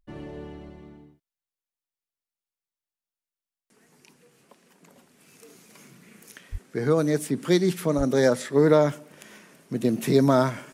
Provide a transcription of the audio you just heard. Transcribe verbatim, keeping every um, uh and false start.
Wir hören jetzt die Predigt von Andreas Schröder mit dem Thema